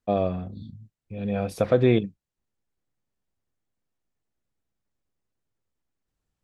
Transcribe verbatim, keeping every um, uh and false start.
اه، يعني هستفاد ايه؟